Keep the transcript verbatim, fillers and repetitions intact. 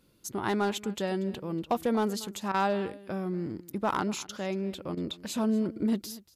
ist nur einmal Student und oft, wenn man sich total ähm, überanstrengt und schon mit